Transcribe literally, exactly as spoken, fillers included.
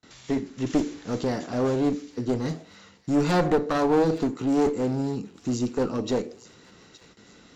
repeat. Okay, I will read again. Eh? You have the power to create any physical object.